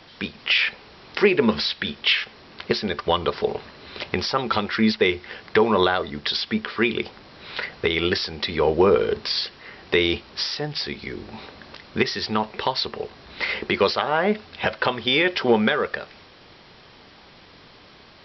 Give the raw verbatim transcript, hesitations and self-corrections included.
speech. Freedom of speech. Isn't it wonderful? In some countries they don't allow you to speak freely. They listen to your words. They censor you. This is not possible, because I have come here to America.